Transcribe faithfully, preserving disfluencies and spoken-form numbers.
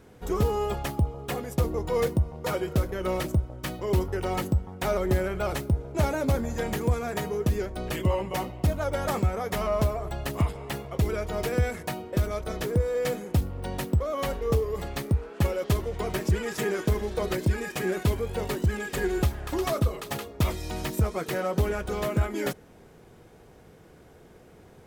Sapa que era bolha toda minha